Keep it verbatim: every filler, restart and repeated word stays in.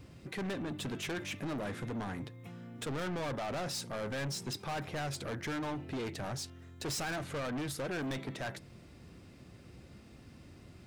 and commitment to the church and the life of the mind. To learn more about us, our events, this podcast, our journal, Pietas, to sign up for our newsletter and make your tax